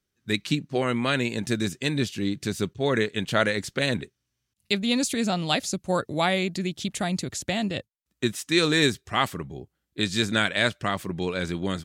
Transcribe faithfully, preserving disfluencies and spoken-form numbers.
they keep pouring money into this industry to support it and try to expand it. If the industry is on life support, why do they keep trying to expand it? It still is profitable. It's just not as profitable as it once